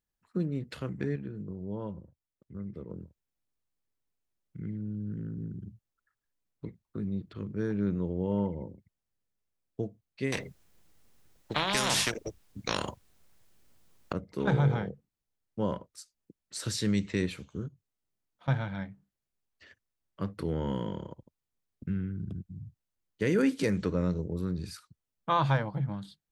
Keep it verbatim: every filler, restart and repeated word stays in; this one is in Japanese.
特に食べるのは、なんだろうな。うーん。特に食べるのは、ホッケ、ホッケのあ塩が、ああ、はいはいはと、い。まあ、刺身定食。はいはいはい。あとは、うーん、弥生県とかなんかご存知ですか？ああ、はい、わかります。